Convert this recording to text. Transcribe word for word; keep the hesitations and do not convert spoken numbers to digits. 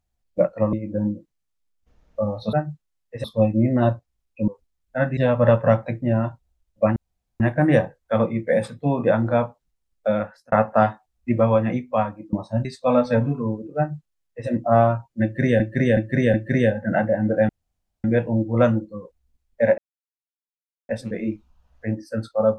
nggak terlalu dan uh, soalnya sesuai minat. Cuma karena dia pada praktiknya banyak kan ya kalau I P S itu dianggap uh, strata di bawahnya I P A gitu. Maksudnya di sekolah saya dulu itu kan S M A negeri ya, negeri ya, negeri ya, negeri ya, dan ada embel-embel unggulan untuk R S B I, Rintisan Sekolah